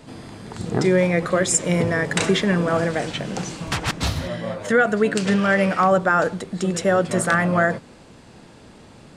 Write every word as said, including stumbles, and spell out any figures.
Doing a course in uh, completion and well interventions. Throughout the week we've been learning all about d detailed design work.